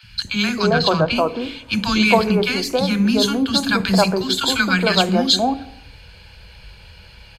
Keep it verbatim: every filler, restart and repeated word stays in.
λέγοντας ότι οι πολυεθνικές γεμίζουν τους τραπεζικούς τους λογαριασμούς